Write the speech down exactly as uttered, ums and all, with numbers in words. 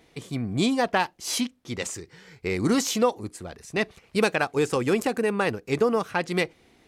新潟漆器です、えー、漆の器ですね。今からおよそよんひゃくねんまえの江戸の初め、